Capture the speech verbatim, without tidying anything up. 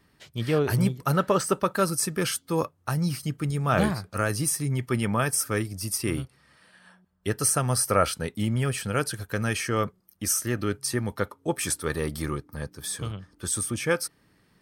Не делают, они, не... Она просто показывает себе, что они их не понимают. Да. Родители не понимают своих детей. Mm-hmm. Это самое страшное. И мне очень нравится, как она еще исследует тему, как общество реагирует на это все. Mm-hmm. То есть случается